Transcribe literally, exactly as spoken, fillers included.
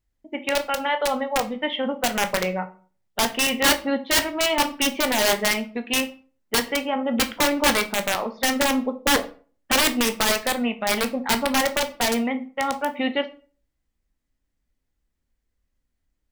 Secure करना है तो हमें वो अभी से शुरू करना पड़ेगा, ताकि जब फ्यूचर में हम पीछे ना रह जाएं। क्योंकि जैसे कि हमने बिटकॉइन को देखा था, उस टाइम पे हम उसको खरीद नहीं पाए, कर नहीं पाए, लेकिन अब हमारे पास टाइम है जिससे हम अपना फ्यूचर